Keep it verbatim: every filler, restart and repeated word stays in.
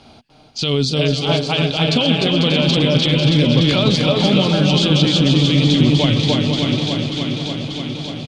So as, as I, I, I told everybody else we got a chance to do that because the homeowners association is moving into required.